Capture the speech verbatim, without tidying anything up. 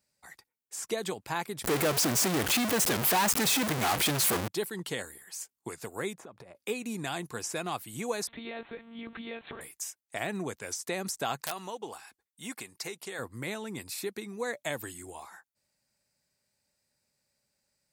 Schedule package pickups and see your cheapest and fastest shipping options from different carriers with rates up to eighty-nine percent off U S P S and U P S rates. And with the Stamps dot com mobile app, you can take care of mailing and shipping wherever you are.